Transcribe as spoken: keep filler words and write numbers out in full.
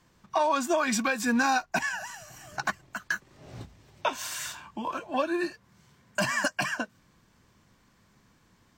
I was not expecting that. what, what did it...